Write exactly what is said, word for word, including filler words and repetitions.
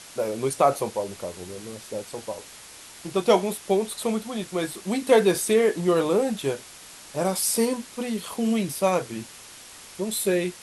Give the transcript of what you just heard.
No estado de São Paulo, no caso, né? Na cidade de São Paulo. Então tem alguns pontos que são muito bonitos, mas o entardecer em Orlândia era sempre ruim, sabe? Não sei.